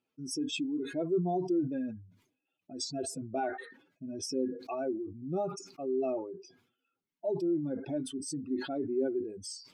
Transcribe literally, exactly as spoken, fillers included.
and said she would have them altered then. I snatched them back, and I said I would not allow it. Altering my pants would simply hide the evidence.